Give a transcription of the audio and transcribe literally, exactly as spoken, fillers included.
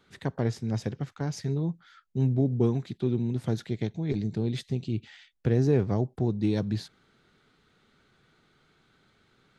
ficar aparecendo na série para ficar sendo um bobão que todo mundo faz o que quer com ele. Então eles têm que preservar o poder absoluto.